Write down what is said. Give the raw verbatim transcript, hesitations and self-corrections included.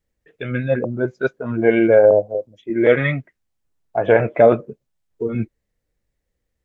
من الامبيد سيستم للماشين ليرنينج عشان كود. كنت